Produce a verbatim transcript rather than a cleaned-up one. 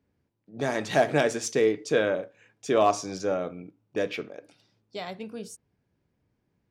antagonize the state to to Austin's um, detriment. Yeah, I think we've